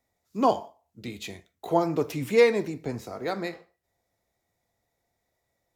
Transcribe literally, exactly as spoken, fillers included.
No, dice, quando ti viene di pensare a me.